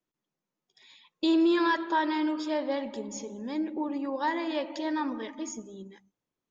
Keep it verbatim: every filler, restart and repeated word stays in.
Imi aṭṭan-a n ukabar n yiselmen ur yuɣ ara yakan amḍiq-is din.